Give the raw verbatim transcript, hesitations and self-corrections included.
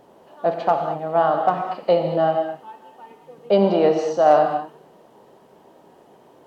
of travelling around. Back in uh, India's uh,